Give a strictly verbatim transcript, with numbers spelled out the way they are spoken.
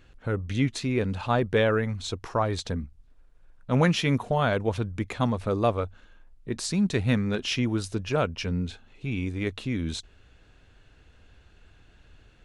Her beauty and high bearing surprised him, and when she inquired what had become of her lover, it seemed to him that she was the judge and he the accused.